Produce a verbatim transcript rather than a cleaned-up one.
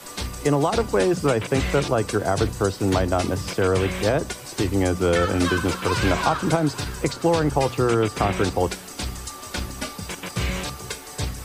In a lot of ways that I think that like your average person might not necessarily get, speaking as a, a business person, that oftentimes exploring culture is conquering culture.